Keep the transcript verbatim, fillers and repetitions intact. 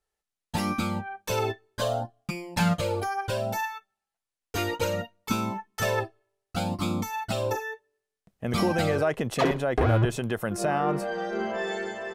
And the cool thing is I can change, I can audition different sounds.